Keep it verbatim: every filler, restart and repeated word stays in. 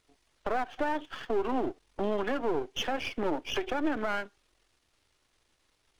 رفته از فرو گونه و چشم و شکم من